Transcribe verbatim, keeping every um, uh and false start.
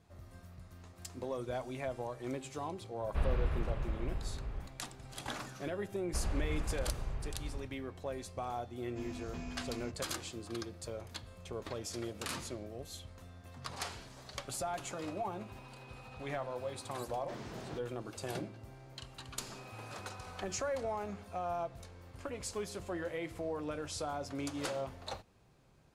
Below that, we have our image drums, or our photo-conducting units. And everything's made to, to easily be replaced by the end user, so no technicians needed to, to replace any of the consumables. Beside tray one, we have our waste toner bottle, so there's number ten. And tray one, uh, pretty exclusive for your A four letter size media.